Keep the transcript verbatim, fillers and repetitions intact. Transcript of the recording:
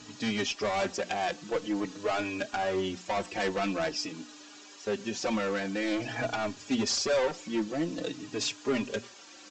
do your strides at what you would run a five K run race in. So just somewhere around there. Um, for yourself, you ran the sprint at